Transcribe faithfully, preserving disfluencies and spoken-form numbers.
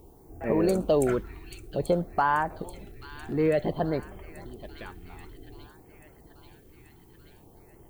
ทูลิ่งตูดโอเชียนปาร์คเรือไททานิก